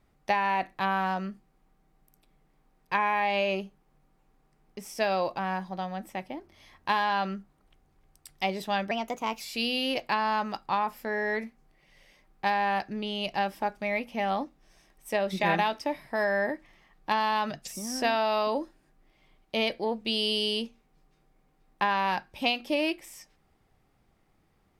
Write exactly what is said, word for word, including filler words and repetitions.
that um, I, so uh, hold on one second. Um, I just want to bring up the text. She um, offered uh, me a fuck, marry, kill. So okay. Shout out to her. Um, so it will be uh, pancakes,